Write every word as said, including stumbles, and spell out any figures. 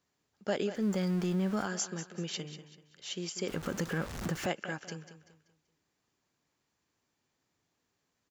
But even then, they never asked my permission, she said about the, gra- the fat grafting.